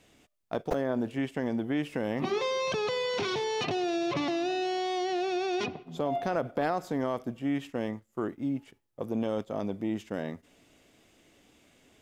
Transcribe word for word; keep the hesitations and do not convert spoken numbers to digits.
I play on the G string and the B string. So I'm kind of bouncing off the G string for each of the notes on the B string.